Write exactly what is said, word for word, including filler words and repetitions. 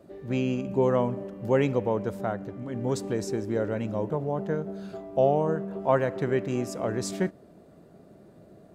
We go around worrying about the fact that in most places we are running out of water or our activities are restricted.